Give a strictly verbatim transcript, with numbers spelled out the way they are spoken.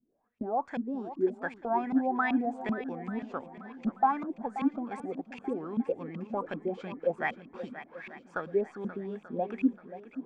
Walk beat is the final minus state initial. The final position is the Q, the initial position is at P. So this will be negative